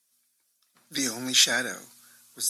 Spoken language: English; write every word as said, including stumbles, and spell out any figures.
The only shadow was